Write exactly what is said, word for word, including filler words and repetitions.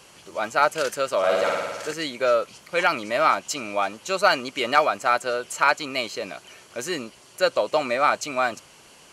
晚刹车的车手来讲，这是一个会让你没办法进弯。就算你比人家晚刹车插进内线了，可是你这抖动没办法进弯